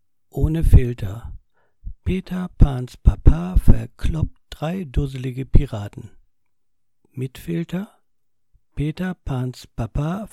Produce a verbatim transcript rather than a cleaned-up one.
Ohne Filter. Peter Pans Papa verkloppt drei dusselige Piraten. Mit Filter. Peter Pans Papa